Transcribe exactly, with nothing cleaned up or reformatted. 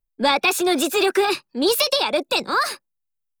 私の実力見せてやるっての？